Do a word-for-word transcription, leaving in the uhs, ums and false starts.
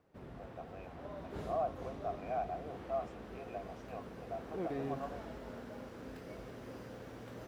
Me, me llevaba el cuenta real, a mí me gustaba sentir la emoción. De la cuenta, como no me